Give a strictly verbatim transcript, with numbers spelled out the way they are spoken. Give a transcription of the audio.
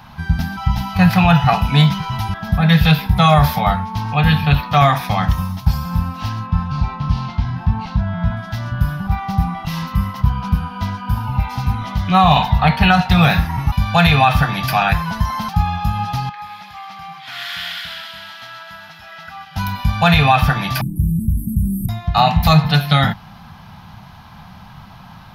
Can someone help me? What is the star for? What is the star for? No, I cannot do it. What do you want from me, Twilight? What do you want from me, Twilight? I'll post the star.